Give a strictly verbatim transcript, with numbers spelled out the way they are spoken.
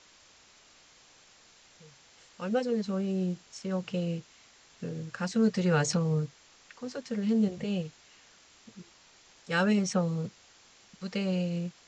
얼마 전에 저희 지역에 그 가수들이 와서 콘서트를 했는데 야외에서 무대